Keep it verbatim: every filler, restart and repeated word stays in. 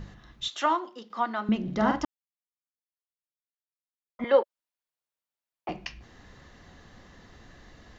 Strong economic data look